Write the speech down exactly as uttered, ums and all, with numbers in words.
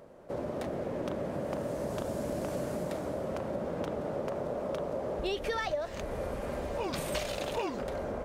行くわよ。